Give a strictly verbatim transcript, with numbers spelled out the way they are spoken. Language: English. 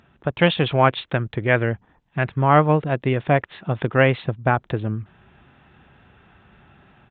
Patricius watched them together and marveled at the effects of the grace of baptism.